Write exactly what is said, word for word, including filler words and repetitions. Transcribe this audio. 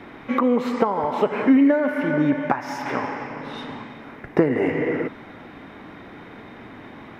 constance, une infinie patience. Telle est